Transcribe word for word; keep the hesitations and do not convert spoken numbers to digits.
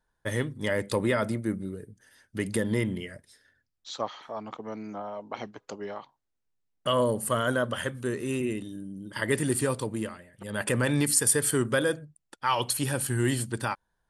فاهم يعني الطبيعة دي ب- ب- بتجنني يعني. صح، انا كمان آه، بحب الطبيعة. اه فانا بحب ايه الحاجات اللي فيها طبيعة يعني. انا كمان نفسي اسافر بلد اقعد فيها في الريف بتاعها.